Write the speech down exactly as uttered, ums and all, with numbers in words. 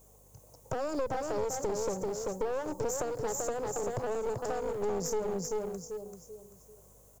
Paya Lebar Fire Station, Lorong Pisang Pisang and Peranakan Museum.